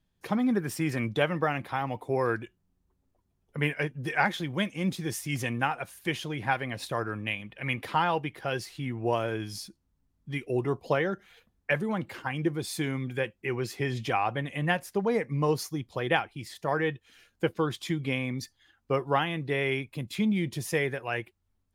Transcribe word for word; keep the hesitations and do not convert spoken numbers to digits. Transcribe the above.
coming into the season, Devin Brown and Kyle McCord, I mean, they actually went into the season not officially having a starter named. I mean, Kyle, because he was the older player, everyone kind of assumed that it was his job. And, and that's the way it mostly played out. He started the first two games, but Ryan Day continued to say that, like,